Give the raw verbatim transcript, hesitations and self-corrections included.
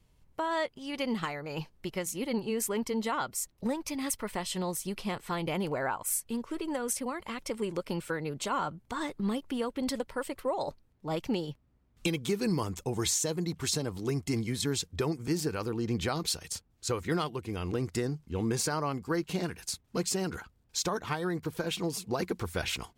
But you didn't hire me because you didn't use LinkedIn Jobs. LinkedIn has professionals you can't find anywhere else, including those who aren't actively looking for a new job, but might be open to the perfect role, like me. In a given month, over seventy percent of LinkedIn users don't visit other leading job sites. So if you're not looking on LinkedIn, you'll miss out on great candidates, like Sandra. Start hiring professionals like a professional.